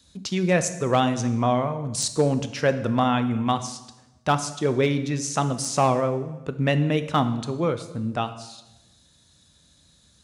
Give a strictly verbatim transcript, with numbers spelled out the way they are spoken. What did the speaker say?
Eat you guess the rising morrow, and scorn to tread the mire you must. Dust your wages, son of sorrow, but men may come to worse than dust.